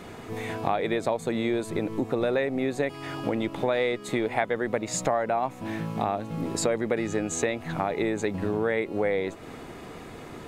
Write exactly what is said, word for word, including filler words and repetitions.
Uh, it is also used in ukulele music when you play to have everybody start off uh, so everybody's in sync. Uh, it is a great way.